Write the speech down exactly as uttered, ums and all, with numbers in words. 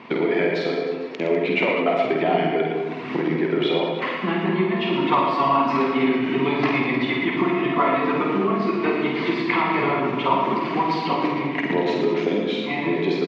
that we had. So, you know, we controlled enough of the game, but we didn't get the result. Nathan, you mentioned the top sides that you, you're losing against. You, you're putting in a great effort, but what is it that you just can't get over the top? What's stopping you? Lots of little things. Yeah. Yeah, just